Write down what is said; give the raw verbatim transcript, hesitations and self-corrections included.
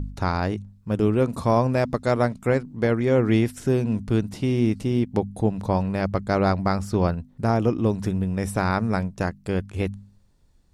ท้ายมาดูเรื่องของแนวปะการัง Great Barrier Reef ซึ่งพื้นที่ที่ปกคลุมของแนวปะการังบางส่วนได้ลดลงถึงหนึ่งในสามหลังจากเกิดเหตุ